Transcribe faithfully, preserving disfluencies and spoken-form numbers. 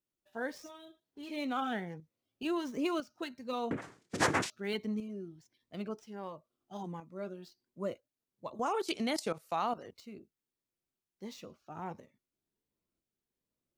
First song, he didn't honor him. He was he was quick to go spread the news. Let me go tell all my brothers what. Why would you? And that's your father too. That's your father.